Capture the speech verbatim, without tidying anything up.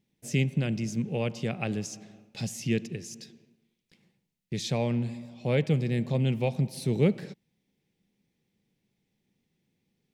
Jahrzehnten an diesem Ort hier alles passiert ist. Wir schauen heute und in den kommenden Wochen zurück